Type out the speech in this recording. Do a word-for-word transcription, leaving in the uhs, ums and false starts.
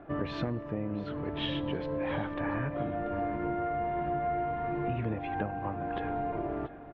There's some things which just have to happen, even if you don't want them to.